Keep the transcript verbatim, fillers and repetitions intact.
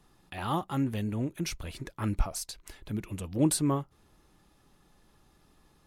R-Anwendungen entsprechend anpasst, damit unser Wohnzimmer